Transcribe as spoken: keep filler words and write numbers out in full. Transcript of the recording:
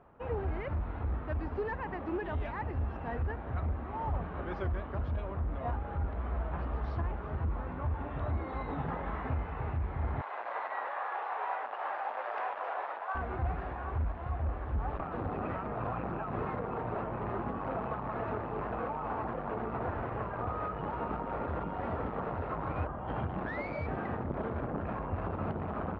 Da bist du nachher der Dumme, der auf die Erde liegt, weißt du? Ja. Oh. Da bist du ganz schnell unten. Ja. Ach du Scheiße.